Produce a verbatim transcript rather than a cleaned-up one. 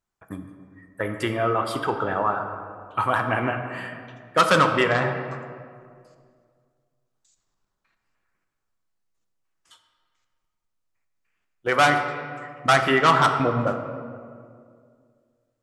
หนึ่งแต่จริงๆแล้วเราคิดถูกแล้วอะประมาณนั้นอะก็สนุกดีนะหรือบางบางทีก็หักมุมแบบ